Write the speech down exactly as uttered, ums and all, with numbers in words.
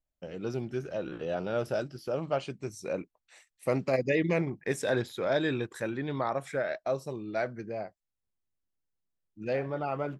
يعني لازم تسأل، يعني أنا لو سألت السؤال ما ينفعش أنت تسأله. فأنت دايما اسأل السؤال اللي تخليني ما أعرفش أوصل للاعب بتاعك، زي ما أنا عملت